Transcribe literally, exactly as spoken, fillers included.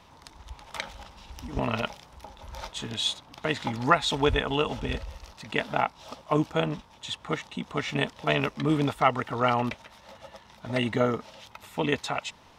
you want to just basically wrestle with it a little bit to get that open. Just push, keep pushing it, playing it, moving the fabric around, and there you go, fully attached